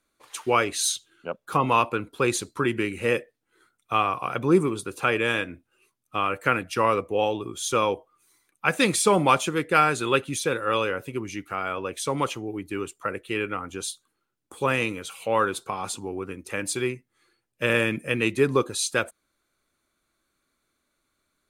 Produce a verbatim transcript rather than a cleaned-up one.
twice yep. come up and place a pretty big hit. Uh, I believe it was the tight end uh, to kind of jar the ball loose. So I think so much of it, guys, and like you said earlier, I think it was you, Kyle, like so much of what we do is predicated on just playing as hard as possible with intensity. And and they did look a step